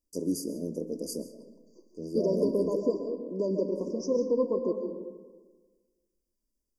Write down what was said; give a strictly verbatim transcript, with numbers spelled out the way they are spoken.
servicio, una interpretación. Entonces, la, interpretación la interpretación sobre todo porque